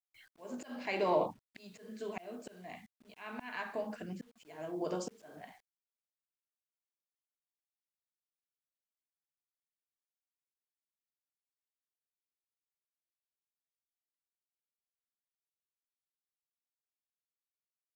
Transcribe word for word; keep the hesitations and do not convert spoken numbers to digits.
我是真拍的哦，比珍珠还要真哎！你阿妈阿公可能是假的，我都是真的。